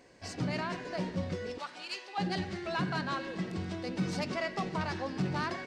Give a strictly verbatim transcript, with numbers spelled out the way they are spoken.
Esperarte, mi guajirito en el platanal, tengo un secreto para contar.